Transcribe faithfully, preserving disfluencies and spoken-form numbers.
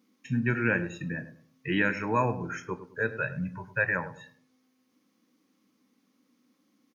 держали себя, и я желал бы, чтоб это не повторялось.